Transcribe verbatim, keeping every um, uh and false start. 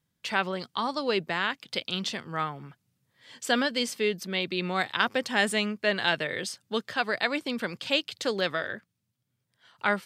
traveling all the way back to ancient Rome. Some of these foods may be more appetizing than others. We'll cover everything from cake to liver. Our